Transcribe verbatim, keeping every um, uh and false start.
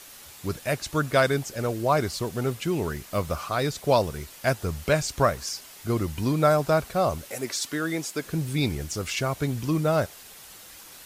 With expert guidance and a wide assortment of jewelry of the highest quality at the best price, go to Blue Nile dot com and experience the convenience of shopping Blue Nile.